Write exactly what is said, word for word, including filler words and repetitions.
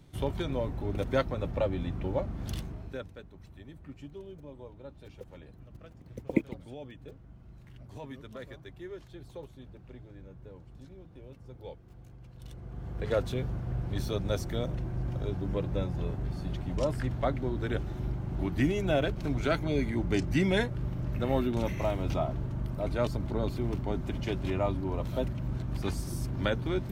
София, но ако не бяхме направили това, те пет общини, включително и Благоевград, се ще фалира. На практика, глобите, глобите бяха такива, че собствените приходи на тези общини отиват за глоби. Така че, мисля, днеска е добър ден за всички вас и пак благодаря. Години наред не можахме да ги убедиме да може да го направим заедно. Значи аз съм провел сигурно по три-четири разговора, пет с кметовете.